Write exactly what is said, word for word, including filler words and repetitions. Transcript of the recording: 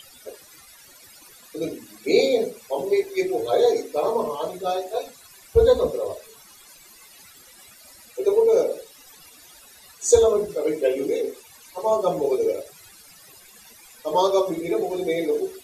මේ මම මේ කියපු හය ඉතාම හානිදායකයි ප්‍රජාතන්ත්‍රවාදී. එතකොට ඉස්සෙල්ලාම අපි බැලුවේ සමාගම් මොකද කරන්නේ? සමාගම් විදිහට මොකද මේ ලොකු